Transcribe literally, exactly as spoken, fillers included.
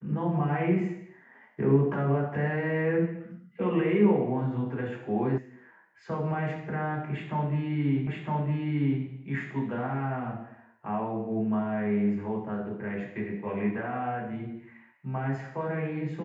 No mais, eu tava até. Eu leio algumas outras coisas, só mais para questão de, questão de estudar algo mais voltado para a espiritualidade, mas fora isso,